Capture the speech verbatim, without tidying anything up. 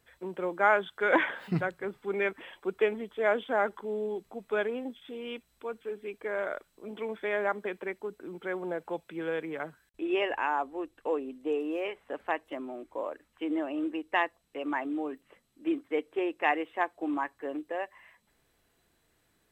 într-o gașcă, dacă spunem, putem zice așa, cu, cu părinți și pot să zic că într-un fel am petrecut împreună copilăria. El a avut o idee să facem un cor și ne-a invitat pe mai mulți dintre cei care și acum cântă